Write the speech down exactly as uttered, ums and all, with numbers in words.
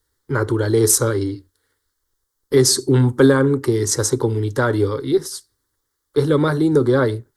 naturaleza y es un plan que se hace comunitario y es, es lo más lindo que hay.